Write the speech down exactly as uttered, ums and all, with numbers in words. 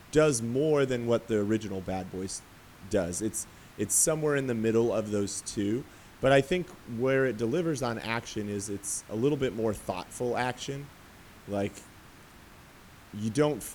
does more than what the original Bad Boys does. It's it's somewhere in the middle of those two. But I think where it delivers on action is it's a little bit more thoughtful action. Like, you don't